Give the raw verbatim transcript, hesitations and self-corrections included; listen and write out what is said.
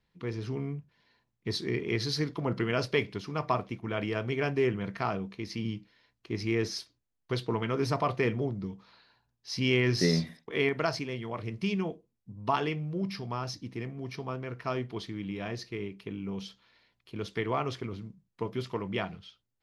Pues es un, es, eh, ese es el, como el primer aspecto, es una particularidad muy grande del mercado, que sí, que sí es, pues por lo menos de esa parte del mundo. Si Sí, es eh, brasileño o argentino, vale mucho más y tiene mucho más mercado y posibilidades que, que los, que los peruanos, que los propios colombianos.